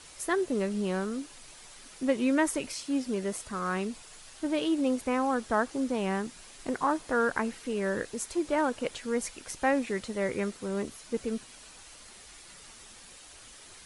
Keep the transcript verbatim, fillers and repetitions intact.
something of him. But you must excuse me this time, for the evenings now are dark and damp, and Arthur, I fear, is too delicate to risk exposure to their influence with him.